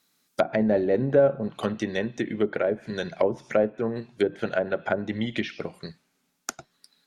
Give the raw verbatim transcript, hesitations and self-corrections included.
Bei einer länder- und kontinenteübergreifenden Ausbreitung wird von einer Pandemie gesprochen.